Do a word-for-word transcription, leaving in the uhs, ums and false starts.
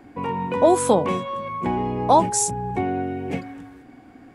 Awful. Ox.